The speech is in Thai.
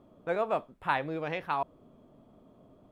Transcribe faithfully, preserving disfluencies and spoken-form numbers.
แล้วก็แบบผายมือมาให้เขา